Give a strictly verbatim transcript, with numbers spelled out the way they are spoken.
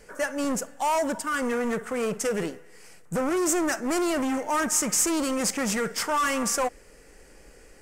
That means all the time you're in your creativity. The reason that many of you aren't succeeding is because you're trying so